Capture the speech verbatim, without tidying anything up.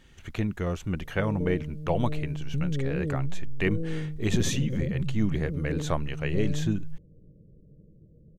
bekendtgørelse, men det kræver normalt en dommerkendelse, hvis man skal have adgang til dem. S S I vil angiveligt have dem alle sammen i realtid.